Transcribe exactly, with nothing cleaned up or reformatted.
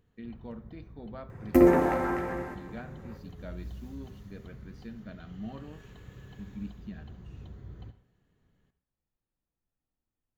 El cortejo va precedido por gigantes y cabezudos que representan a moros y cristianos.